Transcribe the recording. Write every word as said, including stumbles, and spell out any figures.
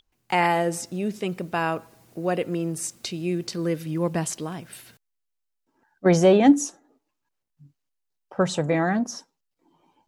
as you think about what it means to you to live your best life? Resilience, perseverance,